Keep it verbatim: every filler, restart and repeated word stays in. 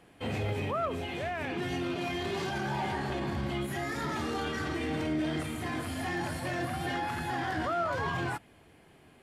Woo! Yeah!